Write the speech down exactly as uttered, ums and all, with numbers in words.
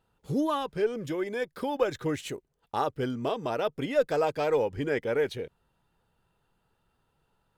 હું આ ફિલ્મ જોઈને ખૂબ જ ખુશ છું. આ ફિલ્મમાં મારા પ્રિય કલાકારો અભિનય કરે છે.